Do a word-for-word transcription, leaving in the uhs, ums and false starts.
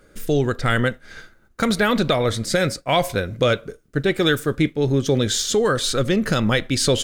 full retirement comes down to dollars and cents often, but particularly for people whose only source of income might be Social